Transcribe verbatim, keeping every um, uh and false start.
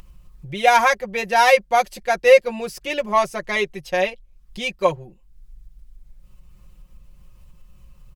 बियाहक बेजाय पक्ष कतेक मुश्किल भऽ सकैत छै की कहू।